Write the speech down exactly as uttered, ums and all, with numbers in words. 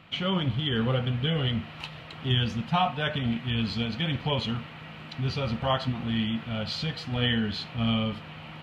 Showing here, what I've been doing is the top decking is, uh, is getting closer. This has approximately uh, six layers of